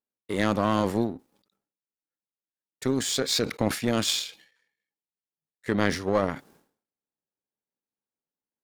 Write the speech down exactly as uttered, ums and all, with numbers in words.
ayant en vous tous cette confiance que ma joie